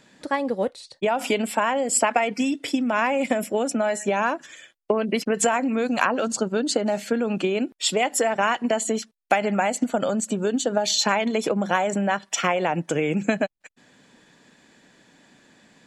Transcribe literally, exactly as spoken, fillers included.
reingerutscht? Ja, auf jeden Fall. Sabaidi, Pi Mai, frohes neues Jahr. Und ich würde sagen, mögen all unsere Wünsche in Erfüllung gehen. Schwer zu erraten, dass sich bei den meisten von uns die Wünsche wahrscheinlich um Reisen nach Thailand drehen.